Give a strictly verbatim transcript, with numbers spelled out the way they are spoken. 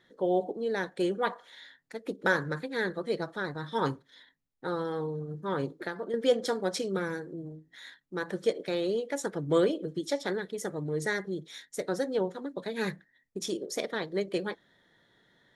cố cũng như là kế hoạch các kịch bản mà khách hàng có thể gặp phải và hỏi ờ, hỏi cán bộ nhân viên trong quá trình mà mà thực hiện cái các sản phẩm mới, bởi vì chắc chắn là khi sản phẩm mới ra thì sẽ có rất nhiều thắc mắc của khách hàng, thì chị cũng sẽ phải lên kế hoạch